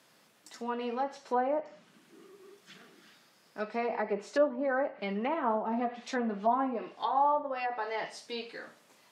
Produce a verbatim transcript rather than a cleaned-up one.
twenty, let's play it. Okay, I could still hear it, and now I have to turn the volume all the way up on that speaker.